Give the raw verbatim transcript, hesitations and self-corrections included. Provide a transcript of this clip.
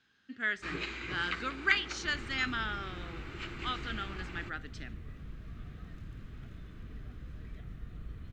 person, the Great Shazamo, also known as my brother Tim.